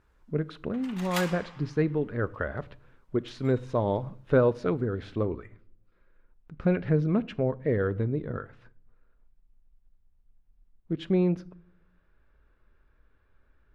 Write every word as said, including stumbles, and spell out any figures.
would explain why that disabled aircraft, which Smith saw, fell so very slowly. The planet has much more air than the Earth, which means